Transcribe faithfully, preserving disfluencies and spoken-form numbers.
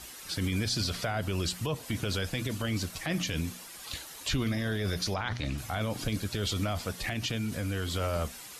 I mean, this is a fabulous book because I think it brings attention to an area that's lacking. I don't think that there's enough attention and there's a